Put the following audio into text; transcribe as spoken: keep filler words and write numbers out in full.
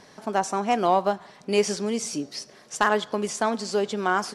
A Fundação renova nesses municípios. Sala de comissão, dezoito de março.